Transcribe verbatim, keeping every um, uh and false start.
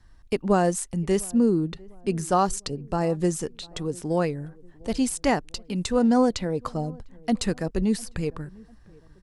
It was in this mood, exhausted by a visit to his lawyer, that he stepped into a military club and took up a newspaper.